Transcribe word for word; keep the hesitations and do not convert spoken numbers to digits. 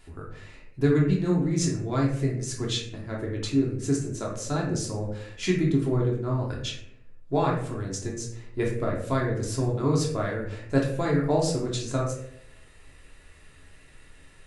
there would be no reason why things which have a material existence outside the soul should be devoid of knowledge. Why, for instance, if by fire the soul knows fire, that fire also which is outside